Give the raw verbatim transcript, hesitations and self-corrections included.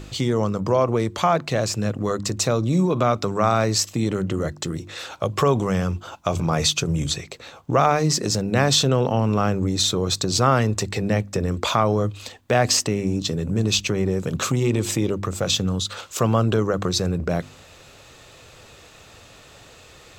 here on the Broadway Podcast Network to tell you about the Rise Theater Directory, a program of Maestro Music. Rise is a national online resource designed to connect and empower backstage and administrative and creative theater professionals from underrepresented backgrounds.